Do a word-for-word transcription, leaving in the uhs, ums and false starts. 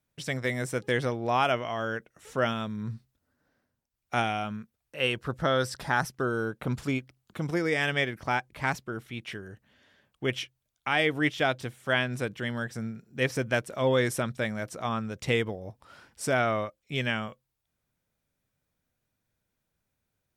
interesting thing is that there's a lot of art from um, a proposed Casper complete, completely animated Cla- Casper feature, which I reached out to friends at DreamWorks and they've said that's always something that's on the table. So, you know,